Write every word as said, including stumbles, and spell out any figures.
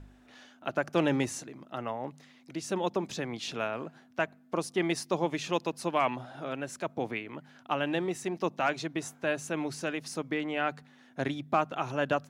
A tak to nemyslím, ano. Když jsem o tom přemýšlel, tak prostě mi z toho vyšlo to, co vám dneska povím, ale nemyslím to tak, že byste se museli v sobě nějak rýpat a hledat